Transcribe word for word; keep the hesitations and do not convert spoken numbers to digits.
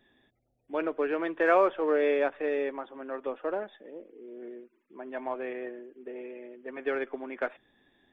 Bueno, pues yo me he enterado sobre hace más o menos dos horas. ¿eh? Eh, me han llamado de, de, de medios de comunicación